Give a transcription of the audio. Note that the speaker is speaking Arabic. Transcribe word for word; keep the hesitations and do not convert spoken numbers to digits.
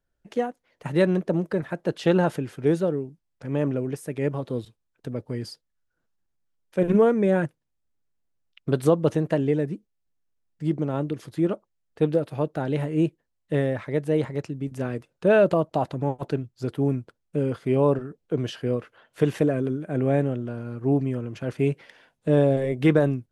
يعني تحديدا ان انت ممكن حتى تشيلها في الفريزر، وتمام لو لسه جايبها طازه تبقى كويسه. فالمهم يعني، بتظبط انت الليله دي، تجيب من عنده الفطيره، تبدا تحط عليها ايه، آه حاجات زي حاجات البيتزا عادي، تقطع طماطم، زيتون، آه خيار، آه مش خيار، فلفل ال- الوان ولا رومي ولا مش عارف ايه، آه جبن،